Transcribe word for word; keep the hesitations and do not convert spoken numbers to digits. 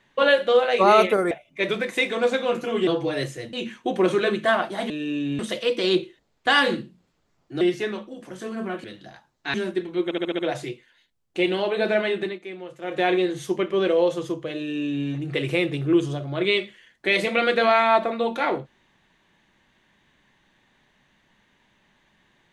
Toda, toda la idea toda la que tú te sí, que uno se construye, no puede ser. Y, uh, por eso le evitaba, ya, yo, no sé, este es tal. No diciendo, uh, por eso es una verdad. Hay ese tipo de así. Que no obligatoriamente tiene que mostrarte a alguien súper poderoso, súper inteligente, incluso. O sea, como alguien que simplemente va atando cabo.